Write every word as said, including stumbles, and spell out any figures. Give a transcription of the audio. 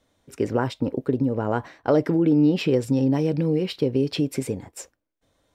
Vždycky zvláštně uklidňovala, ale kvůli níž je z něj najednou ještě větší cizinec.